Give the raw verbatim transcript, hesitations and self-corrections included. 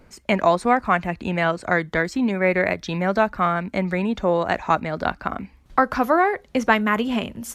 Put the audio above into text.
And also our contact emails are darcynewwriter at gmail dot com and rainytoll at hotmail dot com. Our cover art is by Maddie Haynes.